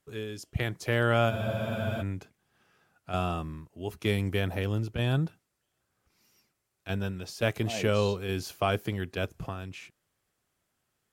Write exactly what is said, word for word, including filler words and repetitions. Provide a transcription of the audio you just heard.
is Pantera and um, Wolfgang Van Halen's band. And then the second nice. show is Five Finger Death Punch